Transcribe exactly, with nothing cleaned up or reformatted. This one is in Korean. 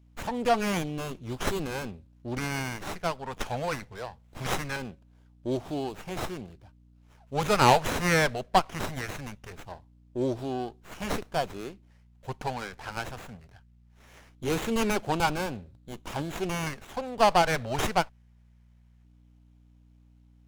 성경에 있는 육 시는 우리 시각으로 정오이고요. 구 시는 오후 세 시입니다. 오전 아홉 시에 못 박히신 예수님께서 오후 세 시까지 고통을 당하셨습니다. 예수님의 고난은 이 단순히 손과 발의 못이 박힌